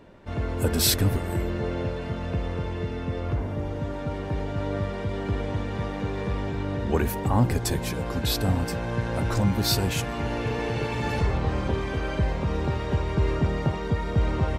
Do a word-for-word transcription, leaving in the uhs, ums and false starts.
A discovery. What if architecture could start a conversation?